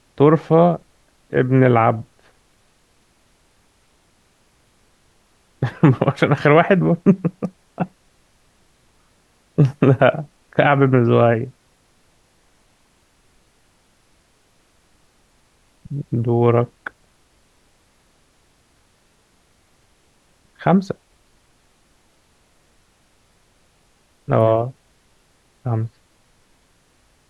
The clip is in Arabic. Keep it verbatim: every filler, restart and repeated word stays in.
طرفة ابن العبد. عشان آخر واحد بقى. لا، كعب بن زهير. دورك. خمسة. اه، خمسة.